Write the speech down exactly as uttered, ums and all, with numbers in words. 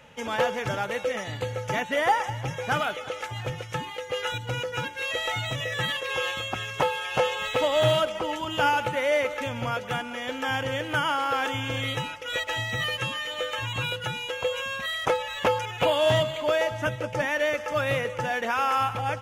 माया से डरा देते हैं। कैसे? सबक हो दूल्हा देख मगन नर नारी, हो कोई छत पैरे कोई चढ़ा